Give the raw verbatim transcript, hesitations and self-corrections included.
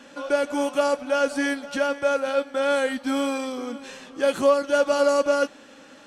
بگو قبل از این کمبل میدون یه خورده برابر